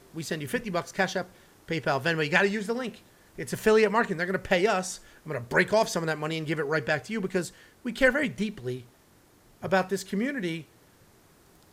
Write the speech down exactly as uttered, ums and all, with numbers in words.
We send you fifty bucks, Cash App, PayPal, Venmo. You got to use the link. It's affiliate marketing. They're going to pay us. I'm going to break off some of that money and give it right back to you because we care very deeply about this community